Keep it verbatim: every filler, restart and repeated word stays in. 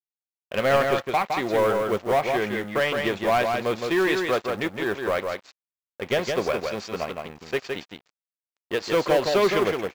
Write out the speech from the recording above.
And America's proxy war with Russia and Ukraine gives rise to the most serious threats of nuclear strikes against the West since the nineteen sixties. Yet so-called socialists